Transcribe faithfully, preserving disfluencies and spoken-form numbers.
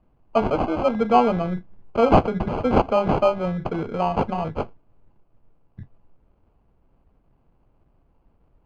Officers of the government posted the physical surveillance last night.